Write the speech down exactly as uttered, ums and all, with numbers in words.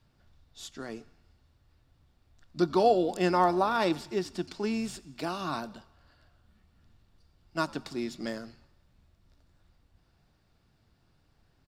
straight. The goal in our lives is to please God, not to please man.